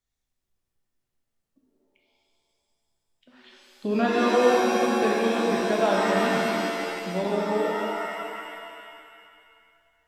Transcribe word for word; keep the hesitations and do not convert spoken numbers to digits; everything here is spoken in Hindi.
तूने जो मतलब तेरे को जो दिक्कत आ रही है ना वो